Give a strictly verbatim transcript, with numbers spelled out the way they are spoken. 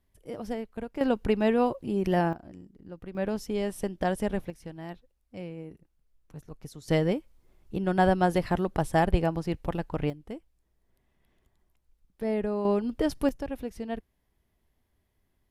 Eh, O sea, creo que lo primero y la, lo primero sí es sentarse a reflexionar, eh, pues lo que sucede y no nada más dejarlo pasar, digamos, ir por la corriente. Pero ¿no te has puesto a reflexionar